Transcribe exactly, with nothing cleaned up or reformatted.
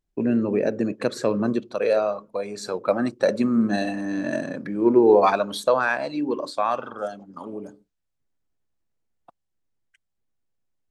بيقول انه بيقدم الكبسة والمندي بطريقة كويسة، وكمان التقديم آه، بيقولوا على مستوى عالي والاسعار معقولة.